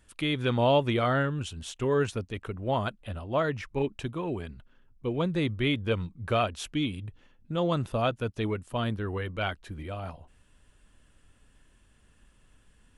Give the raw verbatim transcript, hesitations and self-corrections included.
gave them all the arms and stores that they could want and a large boat to go in. But when they bade them Godspeed, no one thought that they would find their way back to the isle.